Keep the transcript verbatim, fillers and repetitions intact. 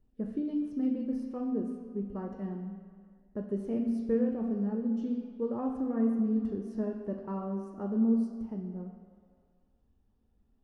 "Your feelings may be the strongest," replied Anne, "but the same spirit of analogy will authorize me to assert that ours are the most tender."